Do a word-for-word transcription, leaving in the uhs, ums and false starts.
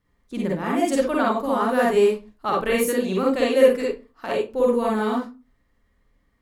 இந்த மேனேஜருக்கும் நமக்கும் ஆகாதே. அப்ரைசல் இவன் கையில இருக்கு. ஹைக் போடுவானா?